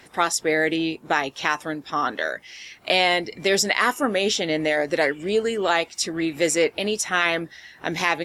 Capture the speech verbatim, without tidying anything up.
Prosperity by Catherine Ponder. And there's an affirmation in there that I really like to revisit anytime I'm having